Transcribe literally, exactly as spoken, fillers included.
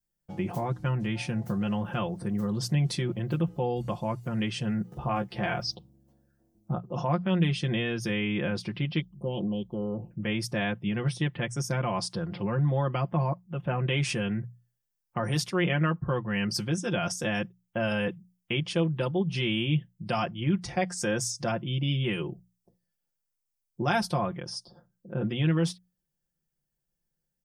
the Hog Foundation for Mental Health, and you are listening to Into the Fold, the Hog Foundation podcast. Uh, the Hog Foundation is a, a strategic grant maker based at the University of Texas at Austin. To learn more about the, the foundation, our history, and our programs, visit us at uh, H O G G dot U Texas dot E D U. Last August, uh, the University